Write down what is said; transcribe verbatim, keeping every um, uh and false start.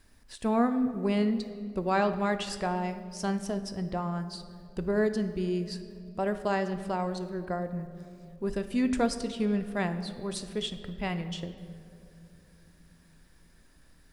Storm, wind, the wild March sky, sunsets and dawns, the birds and bees, butterflies and flowers of her garden, with a few trusted human friends, were sufficient companionship.